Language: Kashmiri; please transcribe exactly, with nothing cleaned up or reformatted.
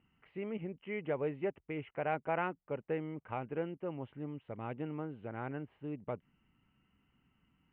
قسیمہِ ہندچہِ جوازیت پیش کران کران کٔر تٔمۍ خاندرن تہٕ مُسلم سماجن منٛز زنانَن سۭتۍ بد